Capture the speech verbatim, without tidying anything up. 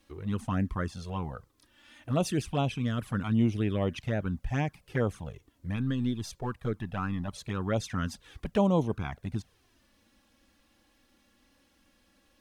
and you'll find prices lower. Unless you're splashing out for an unusually large cabin, pack carefully. Men may need a sport coat to dine in upscale restaurants, but don't overpack because